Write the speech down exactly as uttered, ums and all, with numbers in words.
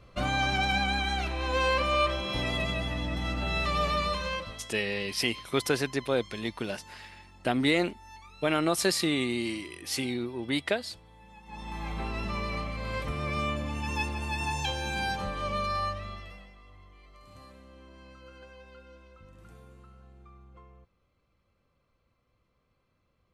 Este, sí, justo ese tipo de películas. También, bueno, no sé si, si ubicas.